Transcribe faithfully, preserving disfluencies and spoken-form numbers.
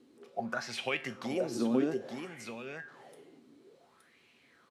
um das es heute gehen, um das es soll, heute gehen soll,